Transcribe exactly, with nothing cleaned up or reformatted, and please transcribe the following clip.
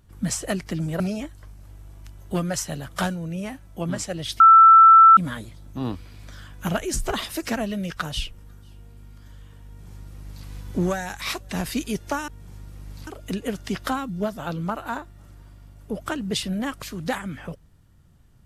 مسألة الميراث ومسألة قانونية ومسألة اجتماعية. م. الرئيس طرح فكرة للنقاش وحطها في إطار الارتقاء بوضع المرأة، وقال باش نناقشوا دعم حقوق